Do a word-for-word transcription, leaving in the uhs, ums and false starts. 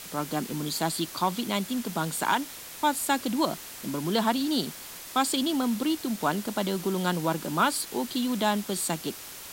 program imunisasi COVID sembilan belas kebangsaan fasa kedua yang bermula hari ini. Fasa ini memberi tumpuan kepada golongan warga emas, O K U dan pesakit.